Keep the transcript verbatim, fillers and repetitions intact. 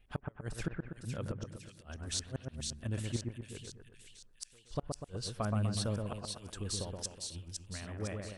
However, three of them were slain, and a few this, finding himself also to assault, ran away.